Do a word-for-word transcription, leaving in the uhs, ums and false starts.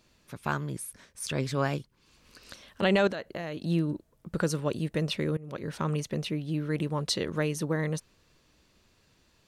for families straight away. And I know that uh, you, because of what you've been through and what your family's been through, you really want to raise awareness.